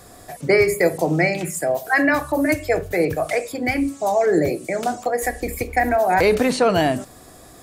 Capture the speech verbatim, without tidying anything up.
desde o começo. Ah, não, como é que eu pego? É que nem pólen, é uma coisa que fica no ar. É impressionante.